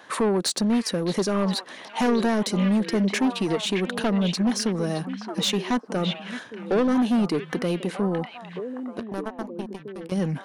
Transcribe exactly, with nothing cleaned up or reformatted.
forwards to meet her with his arms held out in mute entreaty that she would come and nestle there, as she had done, all unheeded the day before, but never unheeded again.